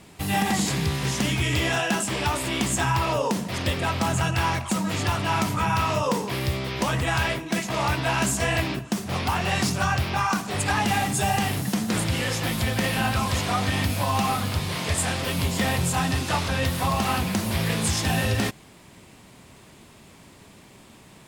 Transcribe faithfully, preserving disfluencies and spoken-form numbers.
Ich liege hier, lass mich aus die Sau. Splitterfasernackt, such ich nach einer Frau. Wollt ihr eigentlich woanders hin? Doch alle Strand macht jetzt keinen Sinn. Das Bier schmeckt mir wieder, doch ich komm hin vor. Deshalb trink ich jetzt einen Doppelkorn. Bin zu schnell.